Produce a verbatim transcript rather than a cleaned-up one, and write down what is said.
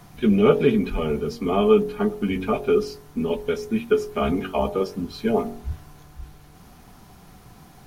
Im nördlichen Teil des Mare Tranquillitatis, nordwestlich des kleinen Kraters Lucian.